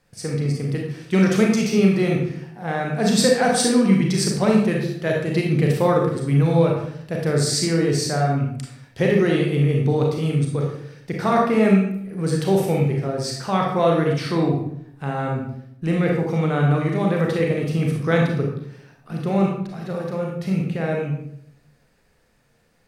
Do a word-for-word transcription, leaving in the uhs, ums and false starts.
seventeenth team did. The under twenty team then, um, as you said, absolutely be disappointed that they didn't get further, because we know that there's serious um, pedigree in, in both teams. But the Cork game was a tough one because Cork were already through. Um, Limerick were coming on. Now you don't ever take any team for granted, but I don't, I don't, I don't think. Um,